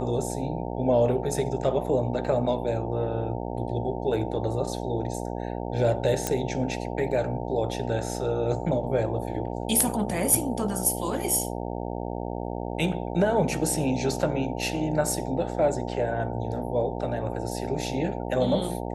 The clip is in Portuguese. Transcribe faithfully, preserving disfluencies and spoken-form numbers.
assim, uma hora eu pensei que tu tava falando daquela novela do Globoplay, Todas as Flores. Já até sei de onde que pegaram o plot dessa novela, viu? Isso acontece em Todas as Flores? Em- Não, tipo assim, justamente na segunda fase que a menina volta, né? Ela faz a cirurgia, ela não Hum.